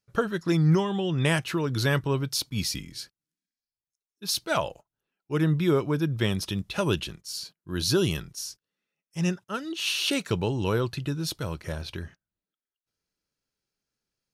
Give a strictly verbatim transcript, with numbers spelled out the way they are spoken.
a perfectly normal, natural example of its species. The spell would imbue it with advanced intelligence, resilience, and an unshakable loyalty to the spellcaster.